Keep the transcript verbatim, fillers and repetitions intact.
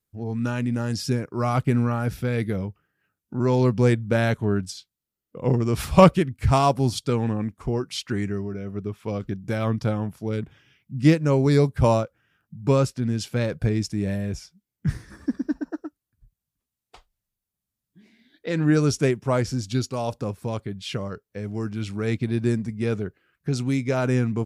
A little ninety-nine cent rockin' rye Faygo. Rollerblade backwards over the fucking cobblestone on Court Street or whatever the fuck in downtown Flint. Getting a wheel caught. Busting his fat pasty ass. And real estate prices just off the fucking chart. And we're just raking it in together. Because we got in before.